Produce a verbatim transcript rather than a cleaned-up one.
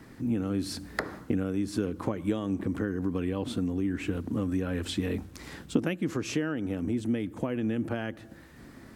You know, he's, you know, he's uh, quite young compared to everybody else in the leadership of the I F C A. So thank you for sharing him. He's made quite an impact